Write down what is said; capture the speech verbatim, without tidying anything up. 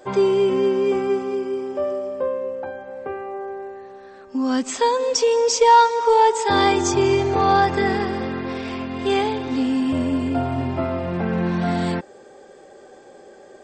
我曾经想过在寂寞的夜里